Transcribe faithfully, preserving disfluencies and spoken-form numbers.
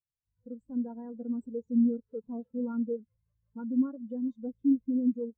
Кыргызстандагы аялдар маселеси Нью-Йоркто талкууланды. Мадумаров Жаныш Бакиев менен